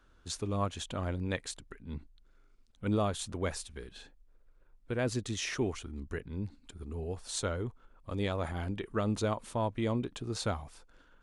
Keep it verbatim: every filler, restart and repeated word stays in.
is the largest island next to Britain and lies to the west of it. But as it is shorter than Britain to the north, so, on the other hand, it runs out far beyond it to the south,